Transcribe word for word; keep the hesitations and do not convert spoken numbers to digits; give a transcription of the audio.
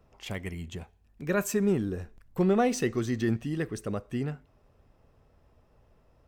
Cià grigia. Grazie mille. Come mai sei così gentile questa mattina?